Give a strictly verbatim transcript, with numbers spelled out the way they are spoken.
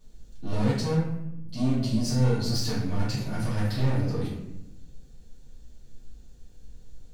Leute, die diese Systematik einfach erklären. Also ich